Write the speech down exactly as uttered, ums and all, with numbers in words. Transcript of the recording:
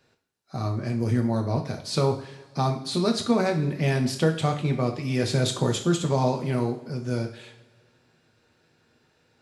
Um, and we'll hear more about that. So, um, so let's go ahead and, and start talking about the E S S course. First of all, you know, the